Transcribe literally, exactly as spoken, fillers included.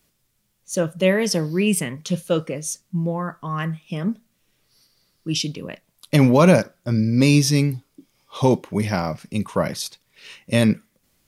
So if there is a reason to focus more on him, we should do it. And what an amazing hope we have in Christ. And